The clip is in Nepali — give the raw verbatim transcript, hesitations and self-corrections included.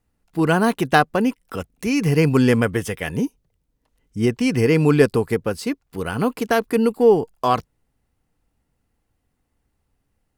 पुराना किताब पनि कति धेरै मूल्यमा बेचेका नि? यति धेरै मूल्य तोकेपछि पुरानो किताब किन्नुको अर्थ